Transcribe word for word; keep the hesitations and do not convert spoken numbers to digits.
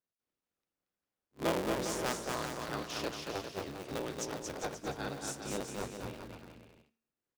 Lower Saffron Township was the influence of the Bethlehem Steel Company.